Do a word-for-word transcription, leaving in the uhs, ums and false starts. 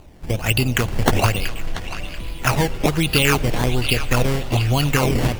that I didn't go for the headache. I hope every day that I will get better, and one day that